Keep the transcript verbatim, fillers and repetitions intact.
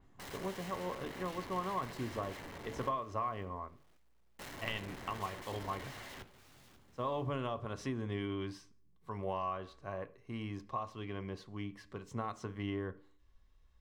what the hell, you know, what's going on? She's like, it's about Zion. And I'm like, oh my God. So I open it up and I see the news from Waj that he's possibly going to miss weeks, but it's not severe.